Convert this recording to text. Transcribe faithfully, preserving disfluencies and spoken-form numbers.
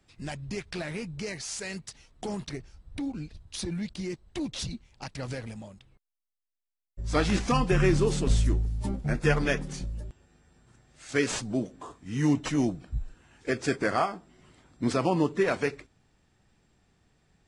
n'a déclaré guerre sainte contre tout celui qui est Tutsi à travers le monde. S'agissant des réseaux sociaux, Internet, Facebook, YouTube, et cetera, nous avons noté avec